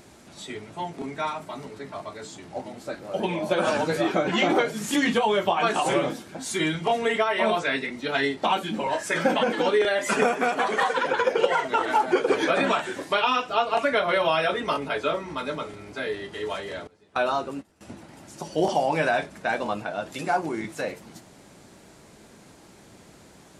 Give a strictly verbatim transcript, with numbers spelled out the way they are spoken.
前方管家粉紅色頭髮嘅旋風，我唔識啊！我唔識啊！我知，已經超越咗我嘅範疇啦。旋風呢家嘢我成日認住係大旋陀螺、聖物嗰啲咧。有啲唔係唔係阿阿阿即係佢又話有啲問題想問一問，即係幾位嘅係咪先？係啦，咁好巷嘅第一第一個問題啦，點解會即係